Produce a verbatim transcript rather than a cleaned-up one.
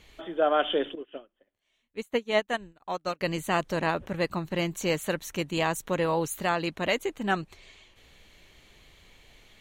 za vaše slušalce. Vi ste jedan od organizatora prve konferencije srpske dijaspore u Australiji, pa recite nam